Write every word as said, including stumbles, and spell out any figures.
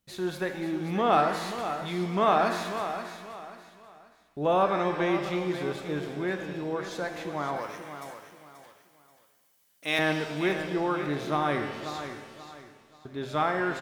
says that you must, you must love and obey Jesus is with your sexuality and with your desires. The desires